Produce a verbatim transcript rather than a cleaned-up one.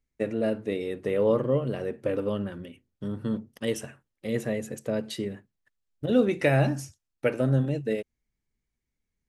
Es la de, de Horro, la de Perdóname. Ujú, esa, esa, esa, estaba chida. ¿No lo ubicas? Perdóname de...